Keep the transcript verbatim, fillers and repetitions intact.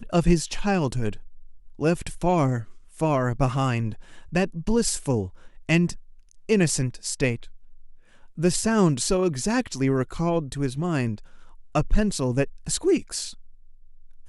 of his childhood, left far, far behind that blissful and innocent state. The sound so exactly recalled to his mind a pencil that squeaks.